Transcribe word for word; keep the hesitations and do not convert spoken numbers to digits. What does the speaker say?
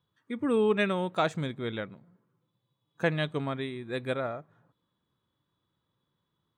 ఇప్పుడు నేను కాశ్మీర్కి వెళ్ళాను. కన్యాకుమారి దగ్గర